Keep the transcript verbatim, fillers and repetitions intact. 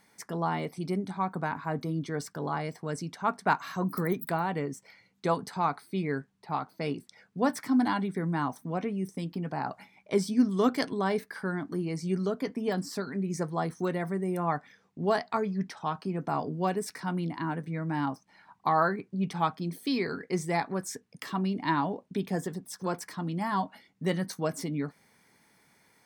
Goliath, he didn't talk about how dangerous Goliath was. He talked about how great God is. Don't talk fear, talk faith. What's coming out of your mouth? What are you thinking about? As you look at life currently, as you look at the uncertainties of life, whatever they are, what are you talking about? What is coming out of your mouth? Are you talking fear? Is that what's coming out? Because if it's what's coming out, then it's what's in your